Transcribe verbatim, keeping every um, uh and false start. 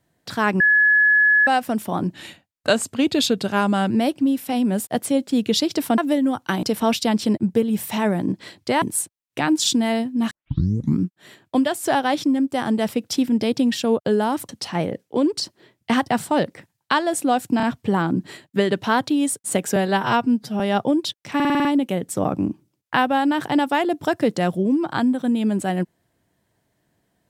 tragen. Von vorn. Das britische Drama Make Me Famous erzählt die Geschichte von will nur ein T V-Sternchen Billy Farron, der ganz schnell nach Um das zu erreichen, nimmt er an der fiktiven Dating-Show Love teil. Und er hat Erfolg. Alles läuft nach Plan. Wilde Partys, sexuelle Abenteuer und keine Geldsorgen. Aber nach einer Weile bröckelt der Ruhm, andere nehmen seinen